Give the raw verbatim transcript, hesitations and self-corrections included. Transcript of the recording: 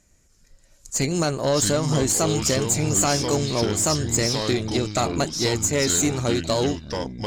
請問我想去深井青山公路深井段要搭乜嘢車先去到？